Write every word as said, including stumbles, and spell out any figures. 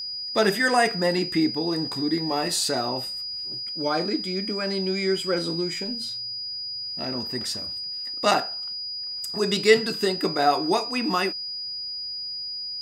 But if you're like many people, including myself, Wiley, do you do any New Year's resolutions? I don't think so. But we begin to think about what we might